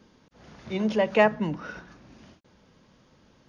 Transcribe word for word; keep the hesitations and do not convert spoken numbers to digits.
In la Capm